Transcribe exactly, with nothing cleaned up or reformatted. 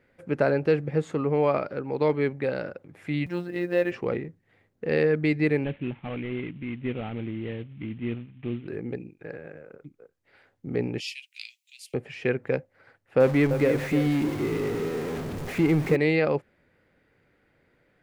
بتاع الانتاج بحسه اللي هو الموضوع بيبقى فيه جزء اداري شويه. آه، بيدير الناس اللي حواليه، بيدير عمليات، بيدير جزء من آه، من الشركه، قسم في الشركه. فبيبقى في آه، في امكانيه او